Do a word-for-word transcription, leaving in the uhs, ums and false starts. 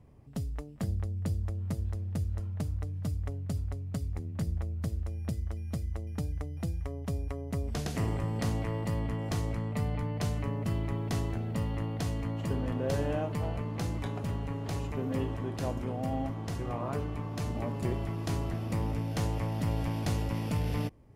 Le carburant, démarrage. Ok.